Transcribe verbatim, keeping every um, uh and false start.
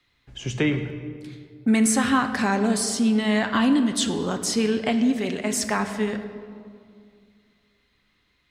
system. Men så har Carlos sine egne metoder til alligevel at skaffe